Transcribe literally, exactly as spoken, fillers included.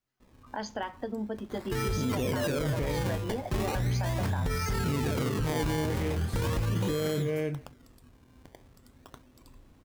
Es tracta d'un petit edifici de fàbrica de maçoneria i arrebossat de calç.